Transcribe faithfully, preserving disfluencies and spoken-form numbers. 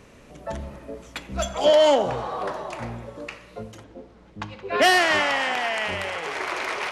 Oh! Yay!